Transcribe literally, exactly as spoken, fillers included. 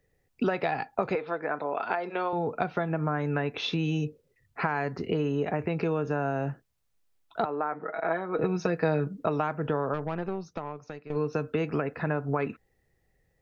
Like, uh, okay, for example, I know a friend of mine, like she had a, I think it was a a lab, uh, it was like a, a Labrador or one of those dogs. Like it was a big, like kind of white